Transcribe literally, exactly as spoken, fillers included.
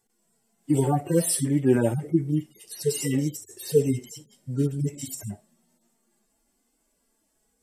Il remplace celui de la République socialiste soviétique d'Ouzbékistan.